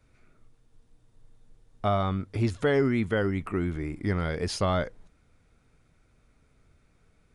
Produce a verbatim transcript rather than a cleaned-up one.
Um, he's very, very groovy. You know, it's like